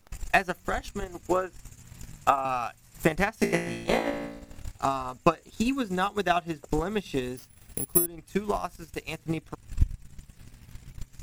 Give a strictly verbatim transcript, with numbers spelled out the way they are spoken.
as a freshman was uh, fantastic at the end, uh, but he was not without his blemishes, including two losses to Anthony